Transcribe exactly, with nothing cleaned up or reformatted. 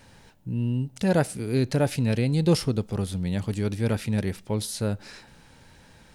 Te, raf, te rafinerie nie doszły do porozumienia. Chodzi o dwie rafinerie w Polsce.